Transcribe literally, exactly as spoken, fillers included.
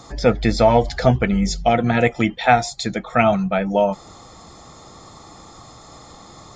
Assets of dissolved companies automatically passed to the Crown by law.